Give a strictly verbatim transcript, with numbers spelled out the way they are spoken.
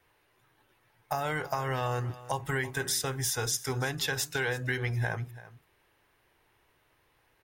Aer Arann operated services to Manchester and Birmingham.